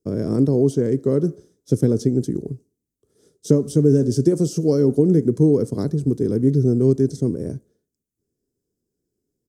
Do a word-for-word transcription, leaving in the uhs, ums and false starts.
og af andre årsager ikke gør det, så falder tingene til jorden. Så, så, hvad det, så derfor tror jeg jo grundlæggende på, at forretningsmodeller i virkeligheden er noget af det, som er